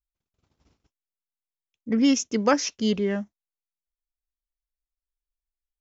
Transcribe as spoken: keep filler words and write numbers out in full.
вести башкирия